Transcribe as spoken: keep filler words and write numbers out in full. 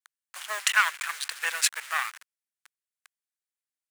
The whole town comes to bid us goodbye.